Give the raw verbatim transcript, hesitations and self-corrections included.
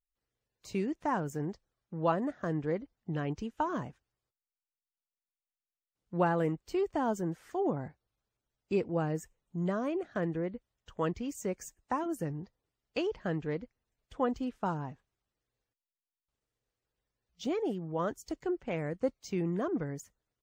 two thousand one hundred ninety-five, while in two thousand four it was nine hundred twenty-six thousand eight hundred twenty-five. Jenny wants to compare the two numbers